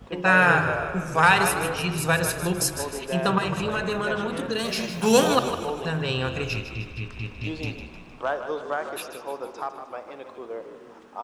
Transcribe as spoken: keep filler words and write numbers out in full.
Está com vários pedidos, vários fluxos, então vai vir uma demanda muito grande do online também, eu acredito.